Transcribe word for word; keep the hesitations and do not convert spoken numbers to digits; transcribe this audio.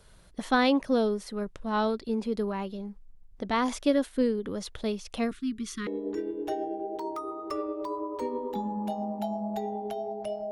The fine clothes were plowed into the wagon. The basket of food was placed carefully beside